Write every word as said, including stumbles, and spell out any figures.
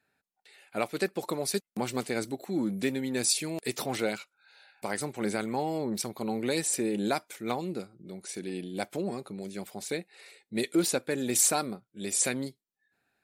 Alors peut-être pour commencer, moi je m'intéresse beaucoup aux dénominations étrangères. Par exemple pour les Allemands, il me semble qu'en anglais c'est Lapland, donc c'est les Lapons, hein, comme on dit en français, mais eux s'appellent les Sam, les Samis.